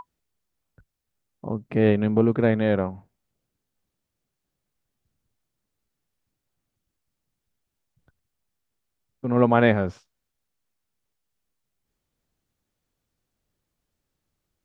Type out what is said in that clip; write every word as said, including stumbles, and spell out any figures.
Ok, no involucra dinero. Tú no lo manejas.